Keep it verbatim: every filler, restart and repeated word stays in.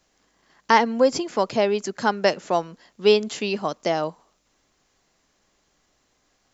I am waiting for Carrie to come back from Raintr Hotel